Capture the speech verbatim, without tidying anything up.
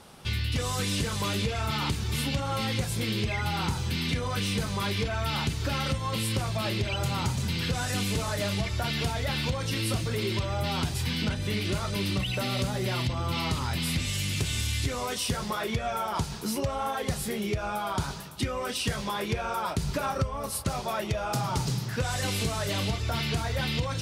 Теща моя, злая свинья, теща моя, коростовая. Харя злая, вот такая, хочется плевать, нафига нужна вторая мать? Теща моя, злая свинья, теща моя, коростовая. Харя злая, вот такая, хочется